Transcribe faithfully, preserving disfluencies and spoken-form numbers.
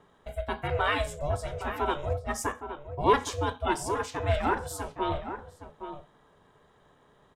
Até mais, você vai falar muito dessa ótima atuação, acho que é a melhor do São Paulo.